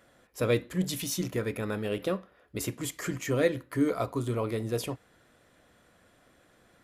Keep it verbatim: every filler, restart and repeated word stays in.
Ça va être plus difficile qu'avec un Américain, mais c'est plus culturel que à cause de l'organisation.